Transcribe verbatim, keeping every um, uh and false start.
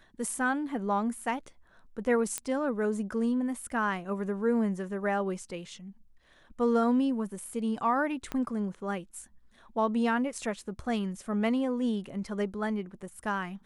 The sun had long set, but there was still a rosy gleam in the sky over the ruins of the railway station. Below me was the city already twinkling with lights, while beyond it stretched the plains for many a league until they blended with the sky.